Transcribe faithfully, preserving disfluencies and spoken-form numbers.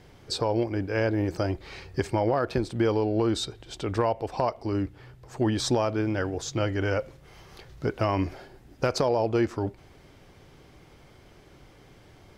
So I won't need to add anything. If my wire tends to be a little loose, just a drop of hot glue before you slide it in there will snug it up. But um, that's all I'll do for